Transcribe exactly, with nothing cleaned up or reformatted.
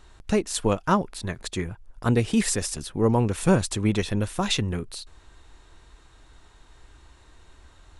Plates were out next year, and the Heath sisters were among the first to read it in the fashion notes.